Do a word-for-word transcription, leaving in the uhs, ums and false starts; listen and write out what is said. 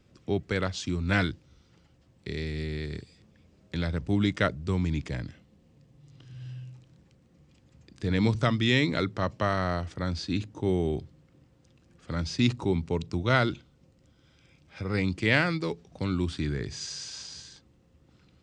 operacional eh, en la República Dominicana. Tenemos también al Papa Francisco, Francisco en Portugal, renqueando con lucidez.